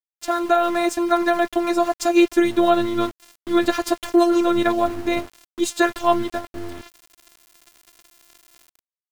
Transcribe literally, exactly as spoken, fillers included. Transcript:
한 다음에 승강장을 통해서 하차 게이트로 이동하는 인원, 이걸 이제 하차 통행 인원이라고 하는데 이 숫자를 더합니다.